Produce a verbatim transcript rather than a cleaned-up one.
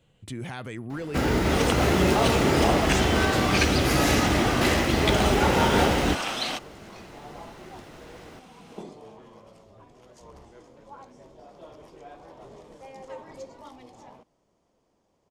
to have a really